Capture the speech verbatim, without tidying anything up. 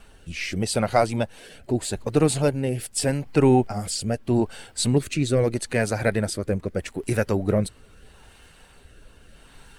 Již my se nacházíme kousek od rozhledny v centru a jsme tu s mluvčí zoologické zahrady na Svatém Kopečku Ivetou Gronc.